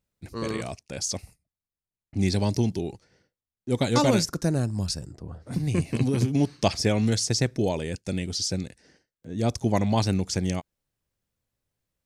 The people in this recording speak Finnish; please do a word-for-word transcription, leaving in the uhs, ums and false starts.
mm. periaatteessa. Niin se vaan tuntuu. Joka, joka Haluaisitko tänään masentua? Niin, mutta se on myös se, se puoli, että niinku se sen jatkuvan masennuksen ja